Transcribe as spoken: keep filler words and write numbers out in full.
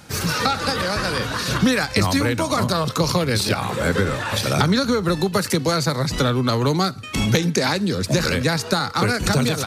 Bájale, bájale. Mira, no, estoy hombre, un poco no. hasta los cojones. Ya, hombre, pero ¿será? A mí lo que me preocupa es que puedas arrastrar una broma veinte años. Deja, ya está. Ahora cámbiala.